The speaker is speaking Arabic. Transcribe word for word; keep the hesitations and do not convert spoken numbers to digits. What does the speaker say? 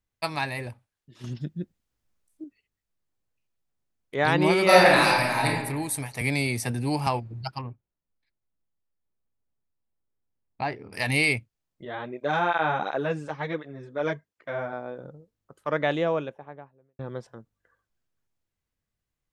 مع العيله. المهم يعني بقى كان ع- كان عليهم فلوس ومحتاجين يسددوها ودخلوا. أيوة، يعني ايه؟ يعني ده ألذ حاجة بالنسبة لك آه، اتفرج عليها، ولا في حاجة احلى منها مثلا؟